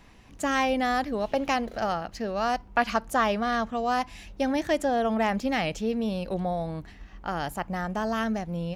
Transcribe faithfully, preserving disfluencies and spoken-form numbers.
ใจนะถือว่าเป็นการเอ่อถือว่าประทับใจมากเพราะว่ายังไม่เคยเจอโรงแรมที่ไหนที่มีอุโมงค์เอ่อสัตว์น้ำด้านล่างแบบนี้